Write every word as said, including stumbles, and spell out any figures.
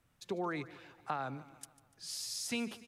story um, sink